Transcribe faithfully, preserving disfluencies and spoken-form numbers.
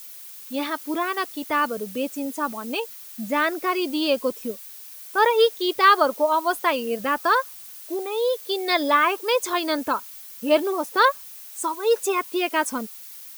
यहाँ पुराना किताबहरू बेचिन्छ भन्ने जानकारी दिएको थियो, तर यी किताबहरूको अवस्था हेर्दा त कुनै किन्न लायक नै छैनन् त। हेर्नुहोस् त, सबै च्यातिएका छन्।